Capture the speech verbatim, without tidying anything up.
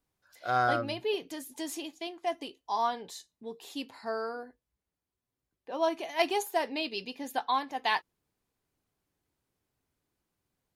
Um, like maybe does does he think that the aunt will keep her? Like I guess that maybe because the aunt at that